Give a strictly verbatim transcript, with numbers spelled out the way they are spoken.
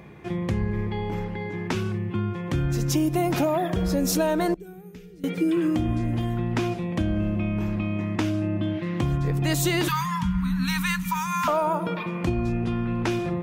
Teeth and claws and slamming doors at you. If this is all we're living for,